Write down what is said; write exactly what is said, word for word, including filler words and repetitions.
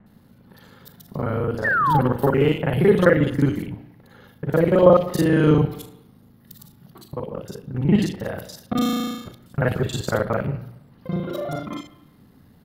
What was that? Number forty-eight. Now here's where it gets goofy. If I go up to, what was it? The music test. And I push the start button.